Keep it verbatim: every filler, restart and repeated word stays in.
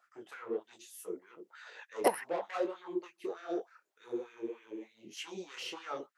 kültürel olduğu için söylüyorum. E, Kurban Bayramı'ndaki o e, şeyi yaşayan